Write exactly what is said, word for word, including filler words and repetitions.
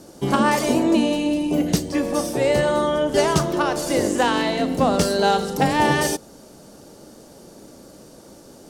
Hiding need to fulfill their heart's desire for love's past.